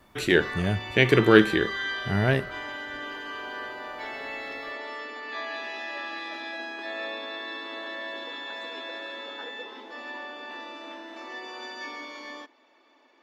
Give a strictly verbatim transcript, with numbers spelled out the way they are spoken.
here. Yeah. Can't get a break here. All right.